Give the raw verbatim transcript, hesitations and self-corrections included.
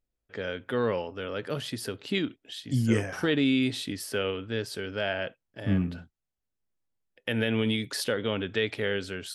a girl, they're like, oh, she's so cute, she's so yeah. pretty, she's so this or that, and mm. and then when you start going to daycares or